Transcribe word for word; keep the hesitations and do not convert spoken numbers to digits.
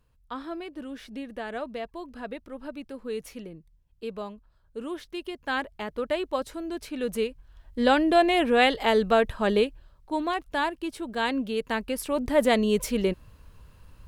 আহমেদ রুশদির দ্বারাও ব্যাপকভাবে প্রভাবিত হয়েছিলেন এবং রুশদিকে তাঁর এতটাই পছন্দ ছিল যে লন্ডনের রয়্যাল অ্যালবার্ট হলে কুমার তাঁর কিছু গান গেয়ে তাঁকে শ্রদ্ধা জানিয়েছিলেন।